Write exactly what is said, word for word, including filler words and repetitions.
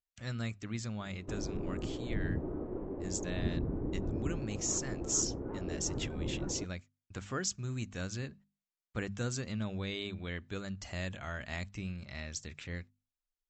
And like the reason why it doesn't work here is that it wouldn't make sense in that situation. See, like the first movie does it, but it does it in a way where Bill and Ted are acting as their char-